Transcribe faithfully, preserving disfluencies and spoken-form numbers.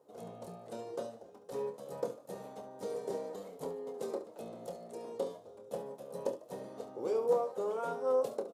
We walk around